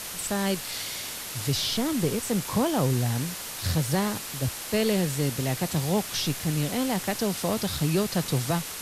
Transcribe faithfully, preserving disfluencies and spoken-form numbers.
סייד, ושם בעצם כל העולם חזה בפלא הזה, בלהקת הרוק, שהיא כנראה להקת ההופעות החיות הטובה